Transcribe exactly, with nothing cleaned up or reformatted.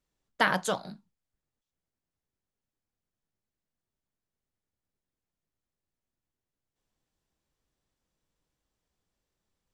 大众。